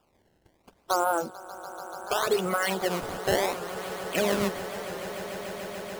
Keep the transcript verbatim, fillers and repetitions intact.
uh, body, mind, and soul. And